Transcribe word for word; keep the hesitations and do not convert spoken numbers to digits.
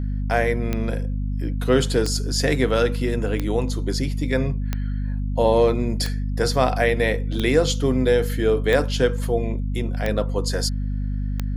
ein größtes Sägewerk hier in der Region zu besichtigen. Und das war eine Lehrstunde für Wertschöpfung in einer Prozess.